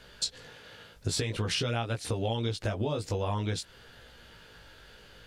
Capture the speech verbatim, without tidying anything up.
The Saints were shut out. That's the longest. That was the longest